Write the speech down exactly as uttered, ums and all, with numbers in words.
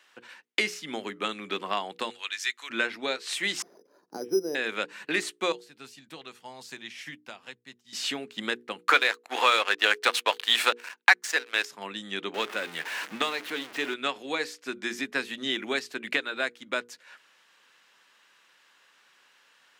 Et Simon Rubin nous donnera à entendre les échos de la joie suisse. À Genève. Les sports, c'est aussi le Tour de France et les chutes à répétition qui mettent en colère coureurs et directeurs sportifs. Axel Mesre en ligne de Bretagne. Dans l'actualité, le nord-ouest des États-Unis et l'ouest du Canada qui battent